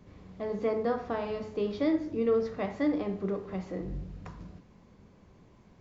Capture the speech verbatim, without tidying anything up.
Alexandra Fire Station Eunos Crescent and Buroh Crescent